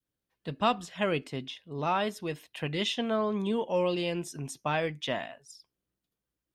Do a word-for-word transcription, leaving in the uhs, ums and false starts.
The pub's heritage lies with traditional New Orleans-inspired jazz.